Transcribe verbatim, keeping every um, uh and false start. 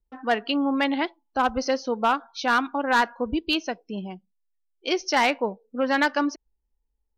Working women है तो आप इसे सुबह, शाम और रात को भी पी सकती हैं। इस चाय को रोजाना कम से